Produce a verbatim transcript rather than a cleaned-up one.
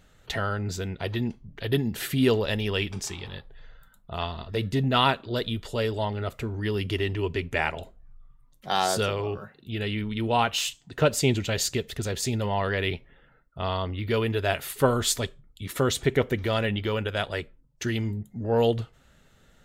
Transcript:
turns, and I didn't I didn't feel any latency in it. Uh, they did not let you play long enough to really get into a big battle. Uh, so you know you you watch the cutscenes, which I skipped because I've seen them already. Um, you go into that first like you first pick up the gun and you go into that like dream world.